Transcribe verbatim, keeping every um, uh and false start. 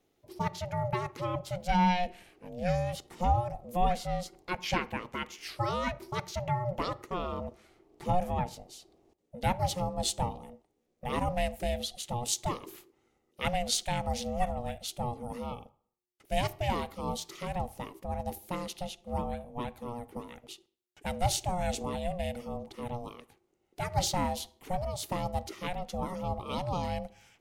Plexaderm dot com today and use code VOICES at checkout. That's try plexaderm dot com, code VOICES. Deborah's home was stolen. Now her main thieves stole stuff. I mean, scammers literally stole her home. The F B I calls title theft one of the fastest growing white-collar crimes. And this story is why you need Home Title Lock. Deborah says criminals found the title to our home online